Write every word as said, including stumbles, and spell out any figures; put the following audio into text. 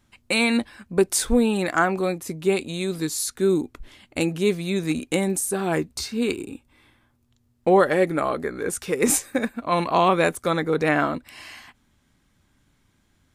In between, I'm going to get you the scoop and give you the inside tea, or eggnog in this case, on all that's going to go down.